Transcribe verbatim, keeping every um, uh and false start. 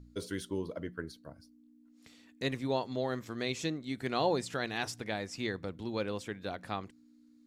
those three schools, I'd be pretty surprised. And if you want more information, you can always try and ask the guys here, but blue white illustrated dot com